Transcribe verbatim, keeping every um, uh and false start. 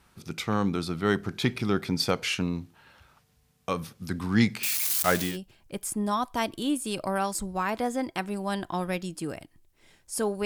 the term, there's a very particular conception of the Greek idea. It's not that easy, or else why doesn't everyone already do it? So